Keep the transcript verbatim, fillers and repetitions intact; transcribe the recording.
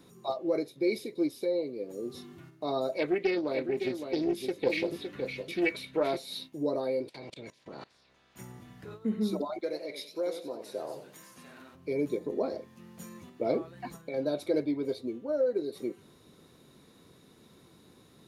Uh, what it's basically saying is uh, everyday language everyday is language insufficient, is insufficient to express what I intend to express. Mm-hmm. So I'm going to express myself in a different way, right? And that's going to be with this new word or this new